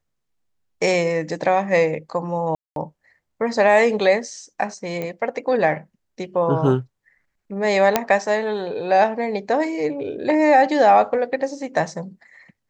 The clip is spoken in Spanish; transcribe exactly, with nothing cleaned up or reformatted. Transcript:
Eh, yo trabajé como profesora de inglés así particular, tipo, Ujú. me iba a las casas de los nenitos y les ayudaba con lo que necesitasen.